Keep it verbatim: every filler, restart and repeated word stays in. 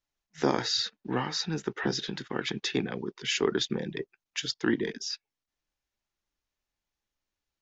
Thus, Rawson is the president of Argentina with the shortest mandate, just three days.